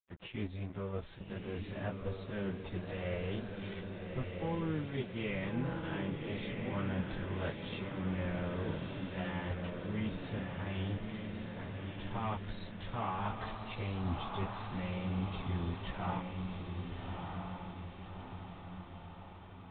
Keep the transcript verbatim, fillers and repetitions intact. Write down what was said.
Accusing Doolittle this episode today. Before we begin, I just wanted to let you know that recently Talks Talk changed its name to Talk